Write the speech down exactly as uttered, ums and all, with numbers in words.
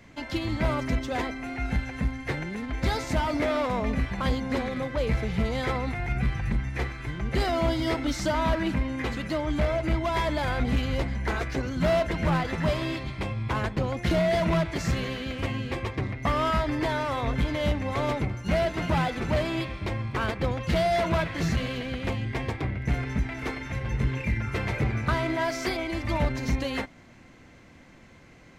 He lost the track. Just how long are you gonna wait for him? Girl, you'll be sorry if you don't love me while I'm here. I can love you while you wait. I don't care what they say. Oh no, it ain't wrong. Love you while you wait. I don't care what they say. I'm not saying he's going to stay.